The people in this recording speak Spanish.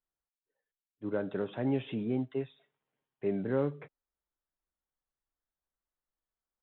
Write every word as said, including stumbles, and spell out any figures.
Durante los años siguientes, Pembroke